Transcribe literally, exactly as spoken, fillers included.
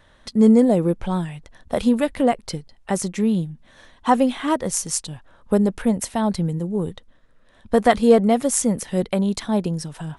Ninillo replied that he recollected as a dream having had a sister when the prince found him in the wood, but that he had never since heard any tidings of her.